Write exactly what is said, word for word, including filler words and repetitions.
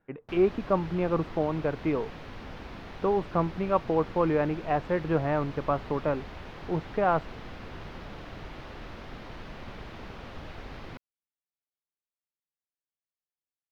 एक ही कंपनी अगर उसको ओन करती हो तो उस कंपनी का पोर्टफोलियो यानी कि एसेट जो है उनके पास टोटल, उसके आस